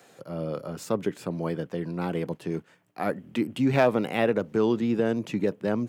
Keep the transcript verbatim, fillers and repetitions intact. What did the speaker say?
a, a subject some way that they're not able to. Uh, do, do you have an added ability then to get them